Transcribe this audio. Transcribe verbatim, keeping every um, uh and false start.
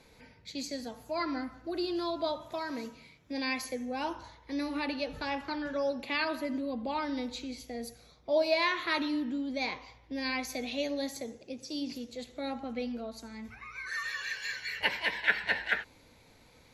She says, a farmer? What do you know about farming? And then I said, well, I know how to get five hundred old cows into a barn. And she says, oh yeah, how do you do that? And then I said, hey, listen, it's easy. Just put up a bingo sign.